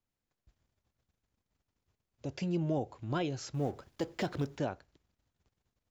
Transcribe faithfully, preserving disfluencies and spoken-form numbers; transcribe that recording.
Да ты не мог, Майя смог, так как мы так?